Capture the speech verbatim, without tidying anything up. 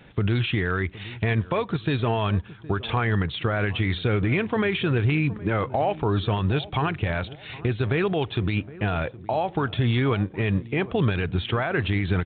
fiduciary and focuses on retirement strategy. So the information that he uh, offers on this podcast is available to be uh, offered to you and, and implemented, the strategies, in a